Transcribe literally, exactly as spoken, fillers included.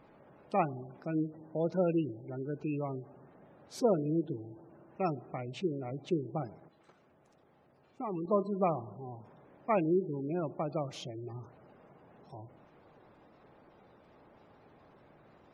但跟伯特利两个地方设牛犊，让百姓来敬拜。那我们都知道啊，拜牛犊没有拜到神啊，好。